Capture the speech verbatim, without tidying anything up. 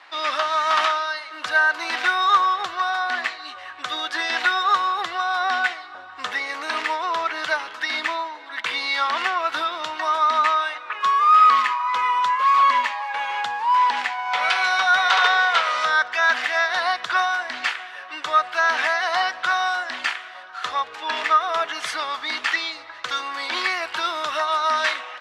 ছবিটি তুমি